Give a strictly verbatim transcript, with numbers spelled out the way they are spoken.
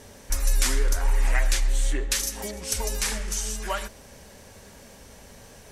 Where the hack shit? Who's so loose like